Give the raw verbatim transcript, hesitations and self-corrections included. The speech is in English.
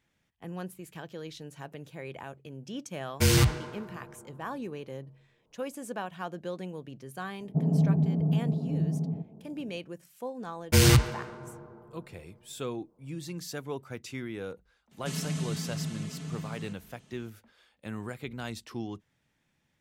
And once these calculations have been carried out in detail and the impacts evaluated, choices about how the building will be designed, constructed, and used can be made with full knowledge of the facts. Okay, so using several criteria, life cycle assessments provide an effective and recognized tool